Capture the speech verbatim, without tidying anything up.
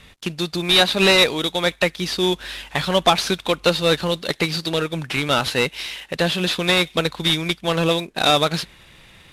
কিন্তু তুমি আসলে ওইরকম একটা কিছু এখনো পার্সুট করতেছো, এখনো একটা কিছু তোমার এরকম ড্রিম আছে। এটা আসলে শুনে মানে খুবই ইউনিক মনে হলো, এবং আহ, আমার কাছে